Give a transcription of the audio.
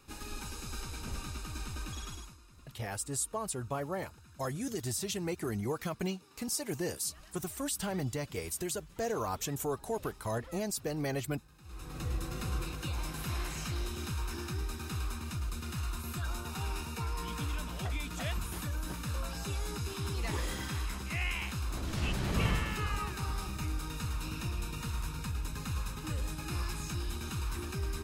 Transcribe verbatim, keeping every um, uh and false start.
Cast is sponsored by Ramp. Are you the decision maker in your company? Consider this. For the first time in decades, there's a better option for a corporate card and spend management.